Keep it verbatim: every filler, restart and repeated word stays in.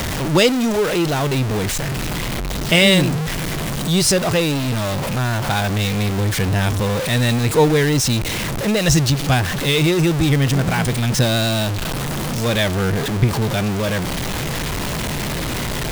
when you were allowed a boyfriend and you said, okay, you know, ma, pa, may, may boyfriend na ako, and then like, oh, where is he? And then nasa jeep pa, eh, he'll, he'll be here, medyo ma-traffic lang sa whatever, Bikutan, whatever.